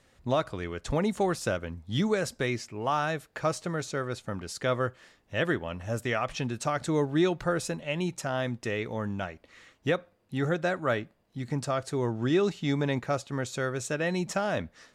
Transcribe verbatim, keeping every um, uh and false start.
Luckily, with twenty-four seven U S-based live customer service from Discover, everyone has the option to talk to a real person anytime, day or night. Yep, you heard that right. You can talk to a real human in customer service at any time.